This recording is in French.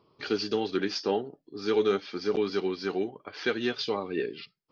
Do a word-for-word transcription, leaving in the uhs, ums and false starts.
résidence de l'Estang, zéro neuf, zéro zéro zéro à Ferrières-sur-Ariège